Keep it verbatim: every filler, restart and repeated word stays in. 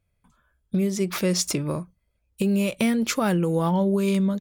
Music festival inge en cwalo woko wer ma